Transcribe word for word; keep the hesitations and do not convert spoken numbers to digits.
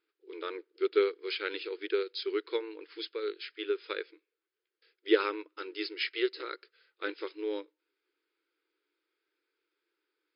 Und dann wird er wahrscheinlich auch wieder zurückkommen und Fußballspiele pfeifen. Wir haben an diesem Spieltag einfach nur